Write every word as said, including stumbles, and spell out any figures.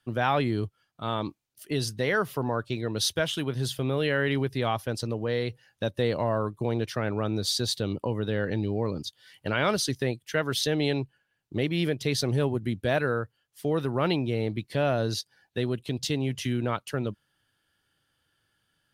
value um, is there for Mark Ingram, especially with his familiarity with the offense and the way that they are going to try and run this system over there in New Orleans. And I honestly think Trevor Siemian, maybe even Taysom Hill would be better for the running game because they would continue to not turn the